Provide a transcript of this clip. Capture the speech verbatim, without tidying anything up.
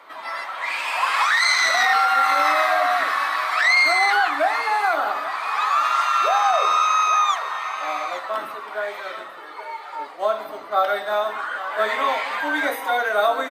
Wonderful crowd right now. But you know, before we get started, I always